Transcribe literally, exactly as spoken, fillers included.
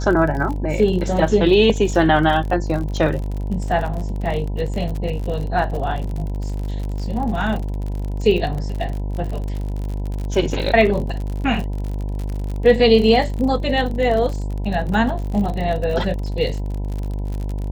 sonora, ¿no? De, sí, estás feliz y suena una canción chévere. Está la música ahí presente y todo el rato. Ay, no, soy mamá. Sí, la música, perfecto. Sí, sí. Pregunta. Hmm. ¿Preferirías no tener dedos en las manos o no tener dedos en los pies?